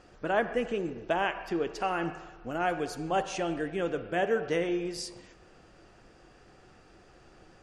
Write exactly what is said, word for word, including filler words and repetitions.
But I'm thinking back to a time when I was much younger, you know, the better days.